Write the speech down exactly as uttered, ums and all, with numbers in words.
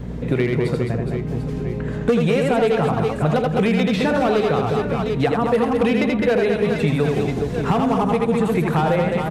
Accurate हो सकते हैं। तो ये सारे काम मतलब प्रिडिक्शन वाले काम, यहाँ पे हम प्रिडिक्ट कर रहे हैं कुछ चीजों को, हम वहां पे कुछ सिखा रहे हैं,